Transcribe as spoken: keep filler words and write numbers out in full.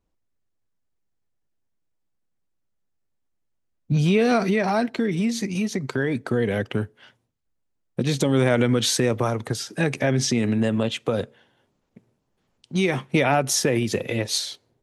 Yeah, yeah, I agree. He's he's a great, great actor. I just don't really have that much to say about him because I haven't seen him in that much. But yeah, yeah, I'd say he's a S.